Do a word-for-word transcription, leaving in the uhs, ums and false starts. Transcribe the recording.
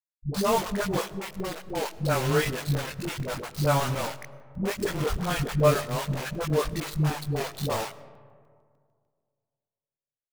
No, no, now read it. No, no. Mix it with a pint of buttermilk and a couple of teaspoons of salt.